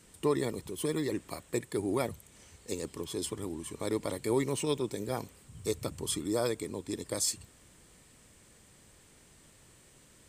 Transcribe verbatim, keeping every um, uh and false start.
historia de nuestros héroes y el papel que jugaron en el proceso revolucionario para que hoy nosotros tengamos estas posibilidades que no tiene casi